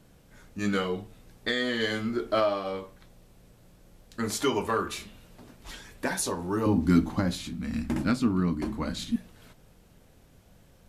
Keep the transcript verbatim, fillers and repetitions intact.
you know, and uh, and still a virgin? That's a real good question, man. That's a real good question.